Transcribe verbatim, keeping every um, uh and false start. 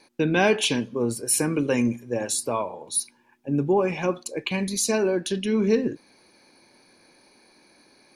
The merchant was assembling their stalls, and the boy helped a candy seller to do his.